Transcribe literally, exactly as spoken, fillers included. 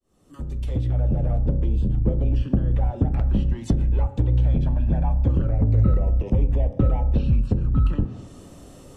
Out the cage, gotta let out the beast. Revolutionary, gotta let out the streets. Locked in the cage, I'ma let out the hood, out the hood, out the wake up, let out the sheets. We can't